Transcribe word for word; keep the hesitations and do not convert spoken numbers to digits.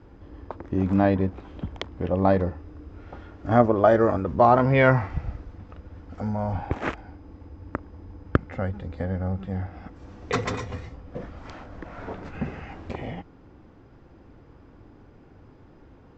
You ignite it with a lighter. I have a lighter on the bottom here. I'm gonna try to get it out here. Okay.